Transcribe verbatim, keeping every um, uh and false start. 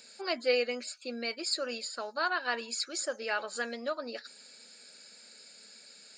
Azzayri s timmad-is ur yessaweḍ ara ɣer yiswi-s ad yerẓ amennuɣ n yiqeffafen.